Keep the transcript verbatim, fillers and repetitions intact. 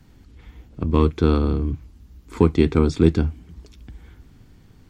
About uh, forty-eight hours later,